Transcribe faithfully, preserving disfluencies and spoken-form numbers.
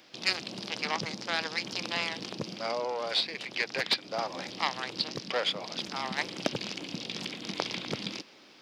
Did you want me to try to reach him there? No, uh, see if you get Dixon Donnelly. All right, sir. Press office. All right.